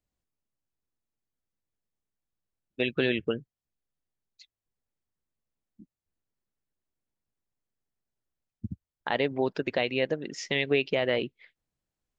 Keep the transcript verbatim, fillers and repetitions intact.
बिल्कुल बिल्कुल। अरे वो तो दिखाई दिया था, इससे मेरे को एक याद आई।